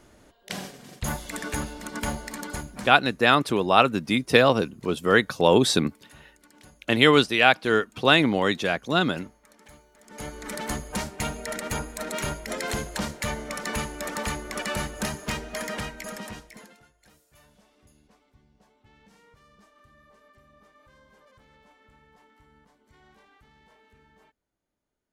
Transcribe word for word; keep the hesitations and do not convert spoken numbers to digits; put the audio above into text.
gotten it down to a lot of the detail. It was very close. And and here was the actor playing Maury, Jack Lemmon.